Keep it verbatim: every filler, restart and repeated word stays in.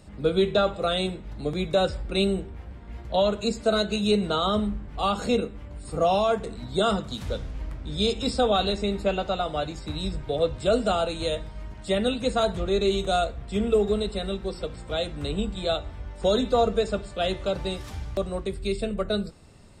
मवीडा prime, मवीडा spring और इस तरह के ये नाम आखिर फ्रॉड या हकीकत, ये इस हवाले से इंशाअल्लाह ताला हमारी सीरीज बहुत जल्द आ रही है। चैनल के साथ जुड़े रहिएगा। जिन लोगों ने चैनल को सब्सक्राइब नहीं किया फौरी तौर पे सब्सक्राइब कर दें और नोटिफिकेशन बटन